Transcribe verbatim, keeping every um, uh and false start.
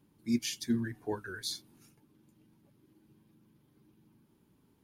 Each two reporters.